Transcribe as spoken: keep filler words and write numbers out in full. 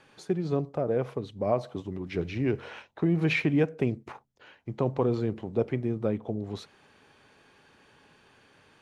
terceirizando tarefas básicas do meu dia a dia que eu investiria tempo. Então, por exemplo, dependendo daí como você